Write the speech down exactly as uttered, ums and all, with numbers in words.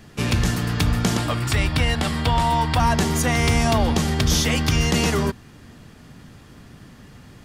I'm taking the bull by the tail, shaking it around.